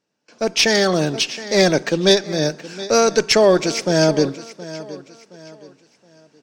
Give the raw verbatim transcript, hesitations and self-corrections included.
a challenge, and a commitment. Uh, the charges found in